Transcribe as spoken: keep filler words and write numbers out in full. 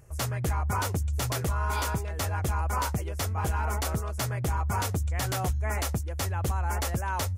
No se me escapan, Superman, el de la capa. Ellos se embalaron, pero no se me escapan. Que lo que, Jeffrey la para de este lado.